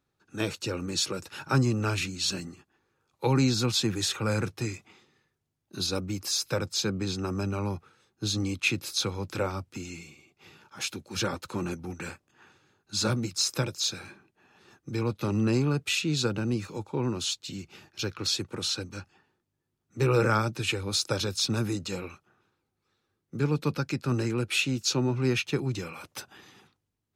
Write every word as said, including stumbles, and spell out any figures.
Nechtěl myslet ani na žízeň. Olízl si vyschlé rty. Zabít starce by znamenalo zničit, co ho trápí, až tu kuřátko nebude. Zabít starce. Bylo to nejlepší za daných okolností, řekl si pro sebe. Byl rád, že ho stařec neviděl. Bylo to taky to nejlepší, co mohli ještě udělat.